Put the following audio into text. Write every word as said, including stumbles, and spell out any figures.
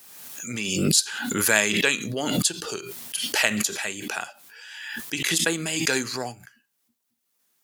means they don't want to put pen to paper because they may go wrong.